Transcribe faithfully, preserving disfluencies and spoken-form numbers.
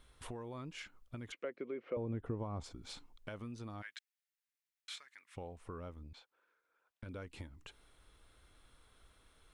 For lunch, unexpectedly fell into crevasses. Evans and I took the second fall for Evans, and I camped.